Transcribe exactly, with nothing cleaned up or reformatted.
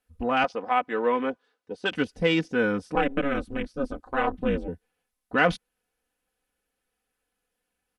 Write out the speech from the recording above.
blast of hoppy aroma. The citrus taste and slight bitterness makes this a crowd pleaser. Grab